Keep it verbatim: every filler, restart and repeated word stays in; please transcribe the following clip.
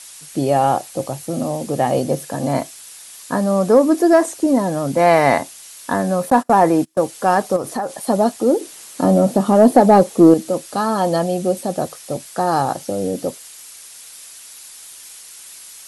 ピアとかそのぐらいですかね。あの、動物が好きなので、あの、サファリとか、あとさ砂漠あの、サハラ砂漠とか、ナミブ砂漠とか、そういうと